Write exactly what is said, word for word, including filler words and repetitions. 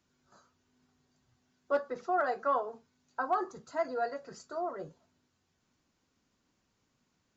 But before I go, I want to tell you a little story.